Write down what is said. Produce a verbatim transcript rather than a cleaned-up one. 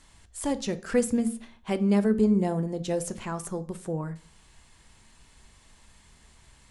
Such a Christmas had never been known in the Joseph household before.